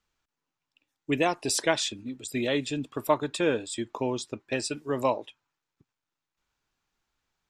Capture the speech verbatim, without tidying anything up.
Without discussion, it was the agents provocateurs who caused the peasant revolt.